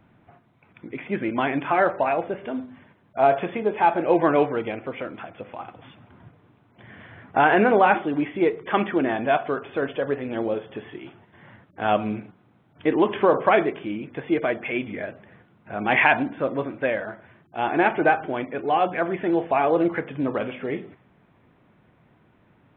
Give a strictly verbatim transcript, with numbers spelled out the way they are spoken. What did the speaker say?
excuse me, my entire file system uh, to see this happen over and over again for certain types of files. Uh, and then lastly, we see it come to an end after it searched everything there was to see. Um, it looked for a private key to see if I'd paid yet. Um, I hadn't, so it wasn't there. Uh, and after that point, it logged every single file it encrypted in the registry.